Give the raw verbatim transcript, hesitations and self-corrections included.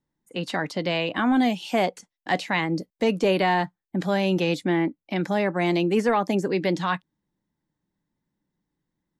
H R today, I want to hit a trend, big data, employee engagement, employer branding. These are all things that we've been talking